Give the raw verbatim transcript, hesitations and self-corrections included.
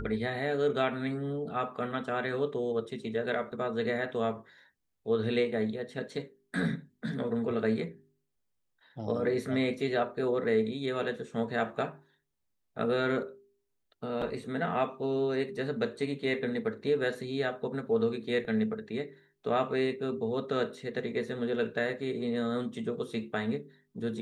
बढ़िया है। अगर गार्डनिंग आप करना चाह रहे हो तो अच्छी चीज़ है। अगर आपके पास जगह है तो आप पौधे लेके आइए अच्छे अच्छे और उनको लगाइए। और हाँ इसमें एक चीज़ आपके और रहेगी, ये वाला जो शौक है आपका, अगर अ, इसमें ना आपको एक जैसे बच्चे की केयर करनी पड़ती है, वैसे ही आपको अपने पौधों की केयर करनी पड़ती है। तो आप एक बहुत अच्छे तरीके से मुझे लगता है कि इन- उन चीज़ों को सीख पाएंगे जो